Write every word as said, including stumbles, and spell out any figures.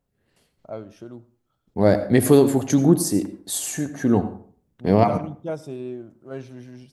Ah oui, chelou. Ouais, mais faut, faut que tu goûtes, c'est succulent. Mais Donc vraiment. Arnica, c'est. Ouais, je, je- je-